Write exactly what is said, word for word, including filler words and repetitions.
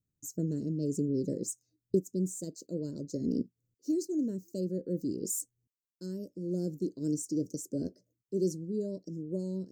from my amazing readers. It's been such a wild journey. Here's one of my favorite reviews. I love the honesty of this book. It is real and raw